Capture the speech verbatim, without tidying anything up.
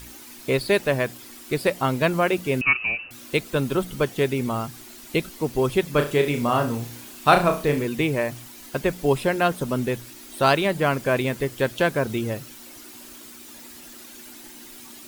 ਇਸੇ ਤਹਿਤ ਕਿਸੇ ਆਂਗਣਵਾੜੀ ਕੇਂਦਰ ਤੋਂ ਇੱਕ ਤੰਦਰੁਸਤ ਬੱਚੇ ਦੀ ਮਾਂ ਇੱਕ ਕੁਪੋਸ਼ਿਤ ਬੱਚੇ ਦੀ ਮਾਂ ਨੂੰ ਹਰ ਹਫ਼ਤੇ ਮਿਲਦੀ ਹੈ ਅਤੇ ਪੋਸ਼ਣ ਨਾਲ ਸੰਬੰਧਿਤ ਸਾਰੀਆਂ ਜਾਣਕਾਰੀਆਂ 'ਤੇ ਚਰਚਾ ਕਰਦੀ ਹੈ।